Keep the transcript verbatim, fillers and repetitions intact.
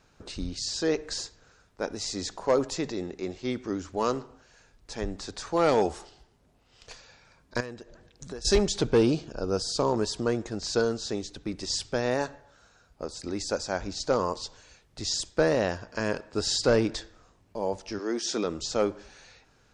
twenty-six, that this is quoted in, in Hebrews one, ten to twelve. And there seems to be, uh, the psalmist's main concern seems to be despair, at least that's how he starts, despair at the state of Jerusalem. So